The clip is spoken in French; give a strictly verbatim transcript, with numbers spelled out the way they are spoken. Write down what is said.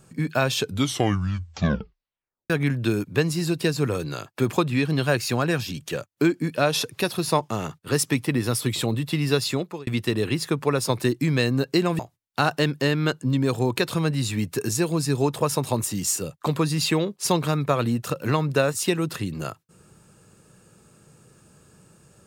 U H deux cent huit virgule deux benzisotiazolone peut produire une réaction allergique. E U H quatre cent un. Respectez les instructions d'utilisation pour éviter les risques pour la santé humaine et l'environnement. A M M numéro quatre-vingt-dix-huit zéro zéro trois cent trente-six. Composition cent grammes par litre, lambda cialotrine.